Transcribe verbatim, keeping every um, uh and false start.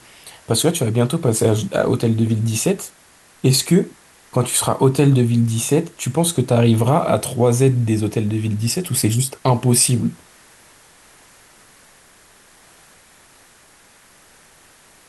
Parce que là, tu vas bientôt passer à, à Hôtel de Ville dix-sept. Est-ce que, quand tu seras Hôtel de Ville dix-sept, tu penses que tu arriveras à trois Z des Hôtels de Ville dix-sept ou c'est juste impossible?